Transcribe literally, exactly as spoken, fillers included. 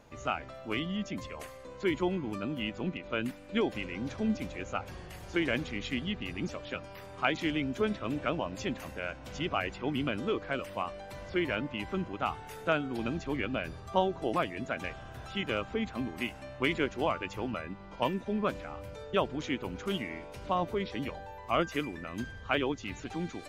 比赛唯一进球，最终鲁能以总比分六比零冲进决赛。虽然只是一比零小胜，还是令专程赶往现场的几百球迷们乐开了花。虽然比分不大，但鲁能球员们包括外援在内，踢得非常努力，围着卓尔的球门狂轰乱炸。要不是董春雨发挥神勇，而且鲁能还有几次中柱